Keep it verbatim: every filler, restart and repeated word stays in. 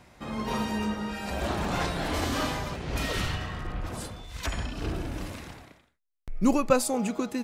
Nous repassons du côté